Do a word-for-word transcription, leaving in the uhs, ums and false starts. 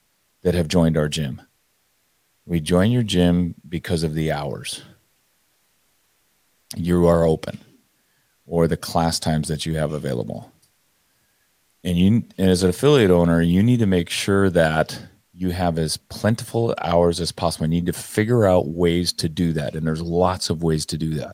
that have joined our gym. We join your gym because of the hours. You are open, or the class times that you have available. And you, and as an affiliate owner, you need to make sure that you have as plentiful hours as possible. You need to figure out ways to do that. And there's lots of ways to do that.